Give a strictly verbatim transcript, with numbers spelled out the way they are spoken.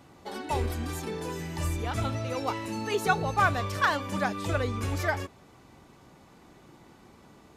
冒金星血横流啊，被小伙伴们搀扶着去了医务室。